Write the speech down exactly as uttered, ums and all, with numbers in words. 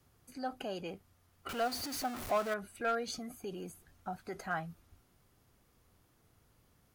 It is located close to some other flourishing cities of the time.